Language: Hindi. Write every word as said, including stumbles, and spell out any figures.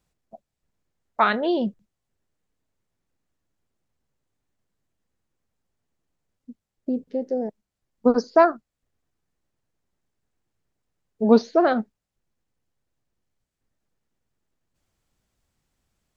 पानी। पीते तो है। गुस्सा। गुस्सा।